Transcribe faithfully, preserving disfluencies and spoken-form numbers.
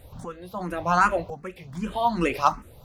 ขนส่งสัมภาระของผมไปถึงที่ห้องเลยครับ